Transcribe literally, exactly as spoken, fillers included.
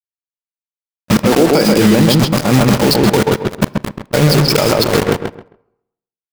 Europa, in dem Menschen anderen ausbeuten, kein sozialer Teil.